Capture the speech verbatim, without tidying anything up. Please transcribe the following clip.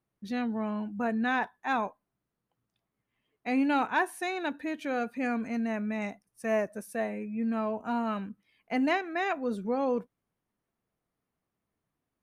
gym room, but not out. And, you know, I seen a picture of him in that mat, sad to say, you know, um, and that mat was rolled